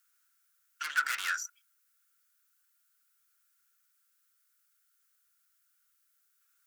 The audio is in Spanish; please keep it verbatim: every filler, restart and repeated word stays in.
¿Qué es lo que harías?